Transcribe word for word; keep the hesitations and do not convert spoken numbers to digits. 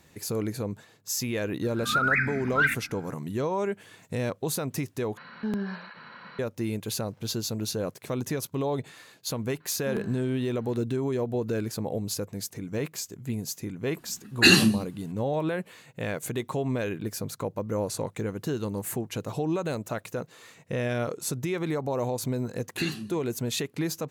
Så liksom ser, jag lär känna ett bolag, förstår vad de gör eh, och sen tittar jag också att det är intressant, precis som du säger, att kvalitetsbolag som växer, mm. nu gillar både du och jag både liksom omsättningstillväxt, vinsttillväxt, goda marginaler, eh, för det kommer liksom skapa bra saker över tid om de fortsätter hålla den takten. Eh, så det vill jag bara ha som en, ett kvitto, eller som en checklista